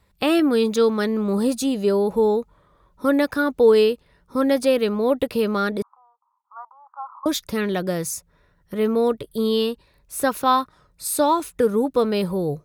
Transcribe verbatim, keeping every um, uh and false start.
ऐं मुंहिंजो मनु मोहिजी वियो हो हुन खां पोइ हुन जे रिमोट खे मां ॾिसी वधीक ख़ुशि थियण लॻसि, रिमोट इएं सफ़ा सॉफ्ट रूप में हो।